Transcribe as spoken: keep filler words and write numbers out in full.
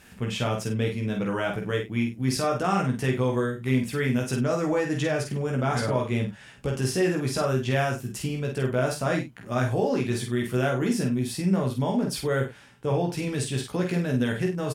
putting shots and making them at a rapid rate. We we saw Donovan take over game three, and that's another way the Jazz can win a basketball yeah. game. But to say that we saw the Jazz, the team at their best, I, I wholly disagree for that reason. We've seen those moments where the whole team is just clicking and they're hitting those